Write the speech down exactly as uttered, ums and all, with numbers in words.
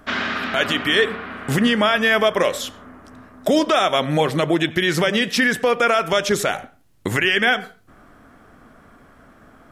А теперь, внимание, вопрос. Куда вам можно будет перезвонить через полтора-два часа? Время...